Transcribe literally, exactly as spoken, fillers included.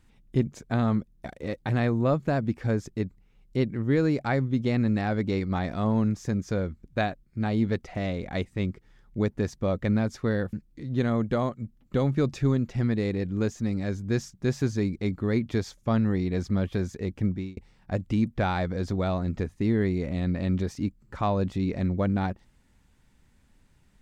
It's um, it, and I love that because it it really I began to navigate my own sense of that naivete, I think, with this book, and that's where you know don't don't feel too intimidated listening, as this this is a, a great just fun read as much as it can be a deep dive as well into theory and and just ecology and whatnot.